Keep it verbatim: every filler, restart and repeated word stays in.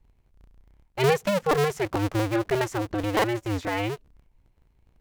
En este informe se concluyó que las autoridades de Israel